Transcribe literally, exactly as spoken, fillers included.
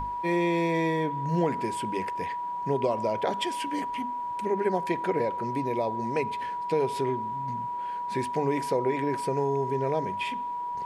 E multe subiecte, nu doar de acest. Acest subiect e problema fiecăruia. Când vine la un meci, stă eu să-l, să-i spun lui X sau lui Y să nu vină la meci.